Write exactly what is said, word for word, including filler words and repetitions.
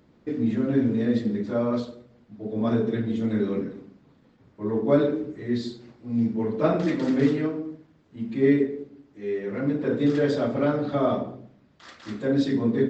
millones de unidades indexadas, un poco más de tres millones de dólares. Por lo cual es un importante convenio y que eh, realmente atiende a esa franja que está en ese contexto